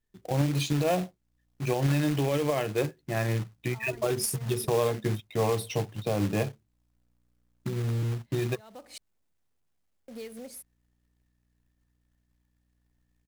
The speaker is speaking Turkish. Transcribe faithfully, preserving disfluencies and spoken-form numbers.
Onun dışında John Lennon duvarı vardı. Yani dünya barış simgesi olarak gözüküyor. Orası çok güzeldi. Hmm, bir de Ya bak işte gezmiş